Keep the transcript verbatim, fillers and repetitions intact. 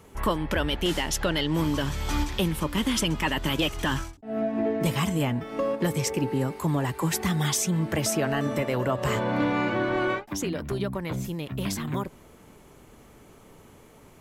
Comprometidas con el mundo, enfocadas en cada trayecto. The Guardian lo describió como la costa más impresionante de Europa. Si lo tuyo con el cine es amor